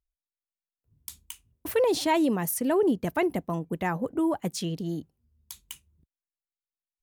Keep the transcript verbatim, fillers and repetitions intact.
kofunan shayi masu launi daban-daban guda huɗu a jere.